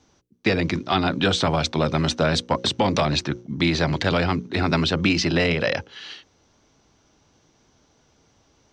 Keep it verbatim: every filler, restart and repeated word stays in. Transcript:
tietenkin aina jossain vaiheessa tulee tämmöistä spontaanisti biisejä, mutta heillä on ihan, ihan tämmöisiä biisileirejä.